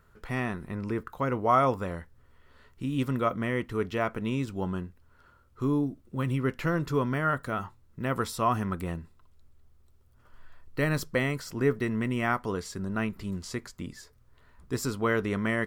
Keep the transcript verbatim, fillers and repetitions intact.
Japan and lived quite a while there. He even got married to a Japanese woman who, when he returned to America, never saw him again. Dennis Banks lived in Minneapolis in the nineteen sixties. This is where the American